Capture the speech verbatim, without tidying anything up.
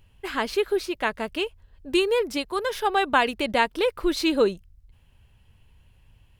আমার হাসিখুশি কাকাকে দিনের যে কোনো সময় বাড়িতে ডাকলে খুশি হই।